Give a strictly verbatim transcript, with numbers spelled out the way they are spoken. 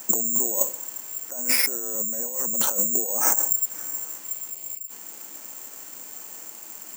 工作，但是没有什么成果。